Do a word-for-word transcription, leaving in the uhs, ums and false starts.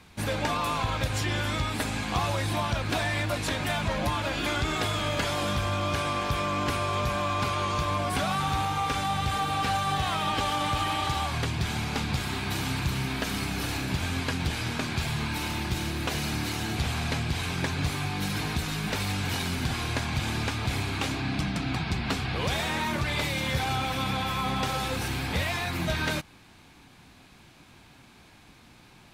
They wanna choose, always wanna play, but you never wanna lose.